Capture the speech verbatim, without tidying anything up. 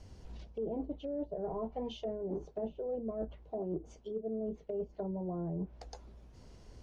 The integers are often shown as specially marked points evenly spaced on the line.